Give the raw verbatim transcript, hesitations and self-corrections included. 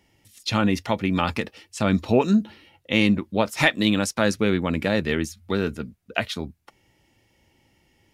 the Chinese property market so important, and what's happening, and I suppose where we want to go there is whether the actual